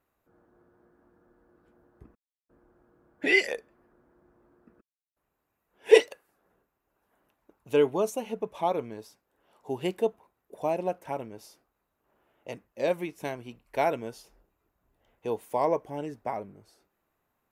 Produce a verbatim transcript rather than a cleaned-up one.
There was a hippopotamus who hiccuped quite a lototamus, and every time he got a miss, he'll fall upon his bottomus.